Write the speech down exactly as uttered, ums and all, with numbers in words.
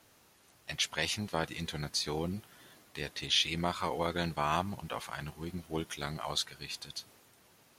Entsprechend war die Intonation der Teschemacher-Orgeln warm und auf einen ruhigen Wohlklang ausgerichtet.